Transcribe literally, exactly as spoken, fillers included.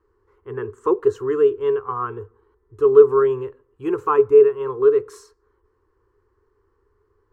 and then focus really in on delivering unified data analytics